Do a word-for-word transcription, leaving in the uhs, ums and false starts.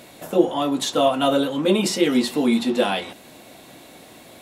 I thought I would start another little mini-series for you today.